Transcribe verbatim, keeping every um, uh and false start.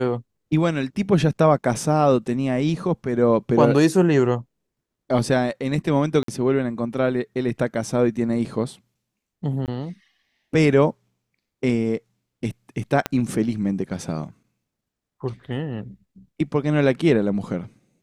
Y bueno, el tipo ya estaba casado, tenía hijos, pero, pero, Cuando hizo el libro. o sea, en este momento que se vuelven a encontrar, él, él está casado y tiene hijos, Ujú. pero eh, est- está infelizmente casado. ¿Por qué? ¿Y por qué no la quiere la mujer?